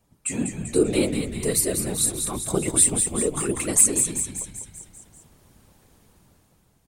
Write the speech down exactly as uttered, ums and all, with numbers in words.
du domaine de semences sont en production sur le cru classé.